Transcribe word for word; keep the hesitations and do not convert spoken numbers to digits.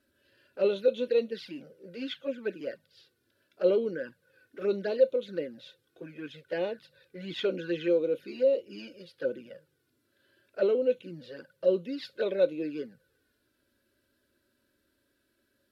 A les dotze trenta-cinc, discos variats. A la una, rondalla pels nens, curiositats, lliçons de geografia i història. A la una quinze, el disc del radioient.